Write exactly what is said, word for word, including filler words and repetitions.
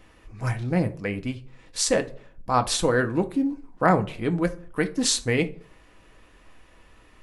My landlady, said Bob Sawyer, looking round him with great dismay,